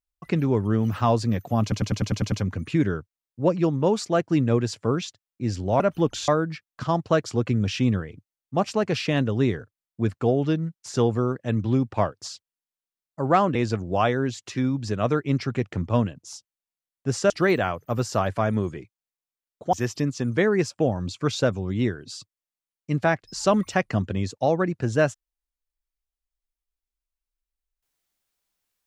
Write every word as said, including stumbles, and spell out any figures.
walk into a room housing a quantum computer, what you'll most likely notice first is large, large, complex-looking machinery, much like a chandelier, with golden, silver, and blue parts. Around days of wires, tubes, and other intricate components. The set straight out of a sci-fi movie. Existence in various forms for several years. In fact, some tech companies already possess